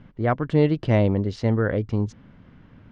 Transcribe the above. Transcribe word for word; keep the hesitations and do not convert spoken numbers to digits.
The opportunity came in December eighteen